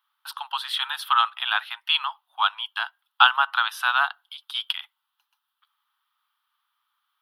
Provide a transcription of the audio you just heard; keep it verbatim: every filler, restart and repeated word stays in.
Las composiciones fueron El Argentino, Juanita, Alma Atravesada y Quique.